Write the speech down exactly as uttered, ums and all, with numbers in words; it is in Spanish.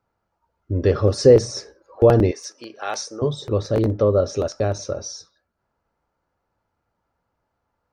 De Josés, Juanes y asnos los hay en todas las casas.